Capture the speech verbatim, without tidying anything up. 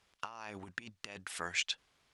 I would be dead first.